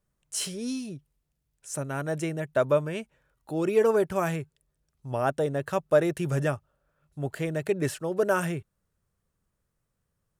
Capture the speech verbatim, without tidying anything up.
छी! सनान जे इन टब में कोरीअड़ो वेठो आहे। मां त इन खां परे थी भॼां। मूंखे इन खे ॾिसिणो बि न आहे।